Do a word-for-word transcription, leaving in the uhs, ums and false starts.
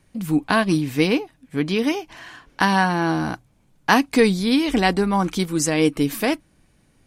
vous arrivez, je dirais, à accueillir la demande qui vous a été faite